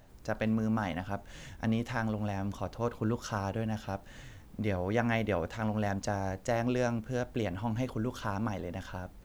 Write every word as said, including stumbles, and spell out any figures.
จะเป็นมือใหม่นะครับอันนี้ทางโรงแรมขอโทษคุณลูกค้าด้วยนะครับเดี๋ยวยังไงเดี๋ยวทางโรงแรมจะแจ้งเรื่องเพื่อเปลี่ยนห้องให้คุณลูกค้าใหม่เลยนะครับ